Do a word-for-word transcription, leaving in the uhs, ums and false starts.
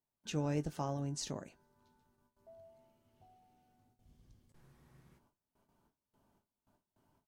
Enjoy the following story.